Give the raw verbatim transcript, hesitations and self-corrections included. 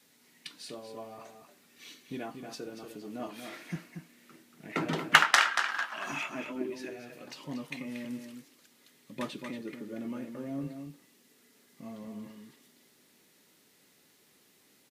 So, uh, you know, I said enough is enough. I have, uh, I always have a ton of cans, a bunch of cans of Prevenamite around. Um,